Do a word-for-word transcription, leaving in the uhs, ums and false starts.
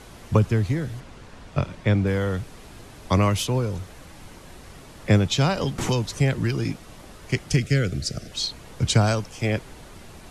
but they're here, uh, and they're on our soil. And a child, folks, can't really take care of themselves. A child can't